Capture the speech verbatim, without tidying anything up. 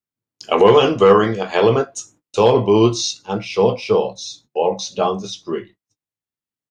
A woman wearing a helmet, tall boots and short shorts walks down the street.